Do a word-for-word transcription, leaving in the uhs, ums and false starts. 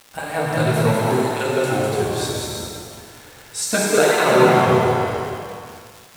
är hämtade från Bibeln tvåtusen. Stötta gärna